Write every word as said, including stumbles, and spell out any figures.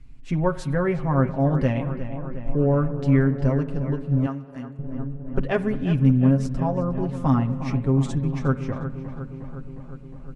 She works very hard all day, poor, dear, delicate-looking young thing, but every evening when it's tolerably fine, she goes to the churchyard.